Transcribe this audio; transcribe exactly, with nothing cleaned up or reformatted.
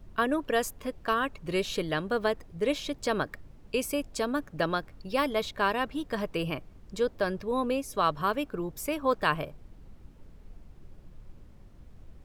अनुप्रस्थ काट दृश्य लंबवत दृश्य चमक, इसे चमक दमक या लश्कारा भी कहते हैं, जो तंतुओं में स्वाभाविक रूप से होता है।